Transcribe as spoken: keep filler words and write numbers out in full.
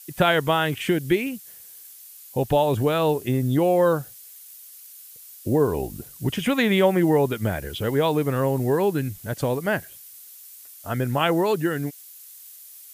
tire buying should be. Hope all is well in your world, which is really the only world that matters, right? We all live in our own world, and that's all that matters. I'm in my world, you're in